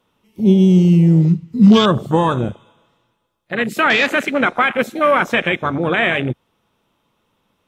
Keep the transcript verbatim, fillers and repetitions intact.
E uma foda. Era de só essa segunda parte, o senhor acerta aí com a mula, é aí no...